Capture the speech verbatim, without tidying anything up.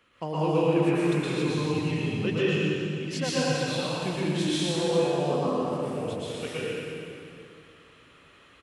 Although different is only religion, he set us to do so all